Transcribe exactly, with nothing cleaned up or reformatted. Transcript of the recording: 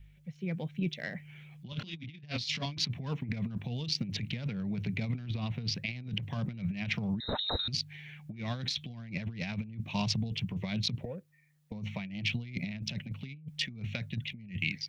foreseeable future. Luckily, we do have strong support from Governor Polis, and together with the Governor's Office and the Department of Natural Resources, we are exploring every avenue possible to provide support, both financially and technically, to affected communities.